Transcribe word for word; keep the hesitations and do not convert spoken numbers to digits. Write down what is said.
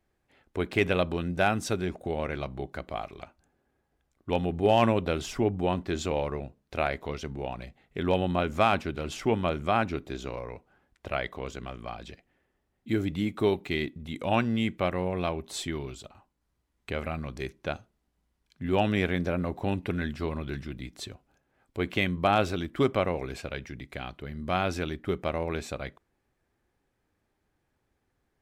poiché dall'abbondanza del cuore la bocca parla. L'uomo buono dal suo buon tesoro trae cose buone, e l'uomo malvagio dal suo malvagio tesoro trae cose malvagie. Io vi dico che di ogni parola oziosa che avranno detta, gli uomini renderanno conto nel giorno del giudizio, poiché in base alle tue parole sarai giudicato, e in base alle tue parole sarai